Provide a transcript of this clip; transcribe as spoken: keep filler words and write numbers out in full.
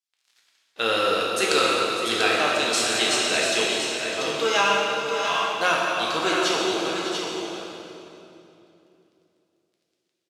呃，这个你来到这个世界是来救我的，他说对啊，好，那你可不可以救我们？